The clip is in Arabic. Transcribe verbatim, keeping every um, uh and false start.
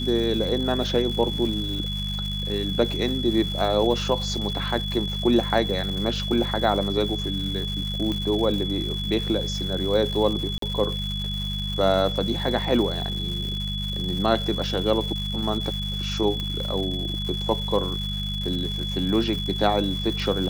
لان انا شايف برضو ال- الباك اند بيبقى هو الشخص متحكم في كل حاجة، يعني بيمشي كل حاجة على مزاجه في ال- في الكود، هو اللي بي- بيخلق السيناريوهات، هو اللي بيفكر. ف... فدي حاجة حلوة يعني، ان دماغك تبقى شغالة طول ما انت في الشغل، او بتفكر في ال... في في اللوجيك بتاع الفيتشر اللي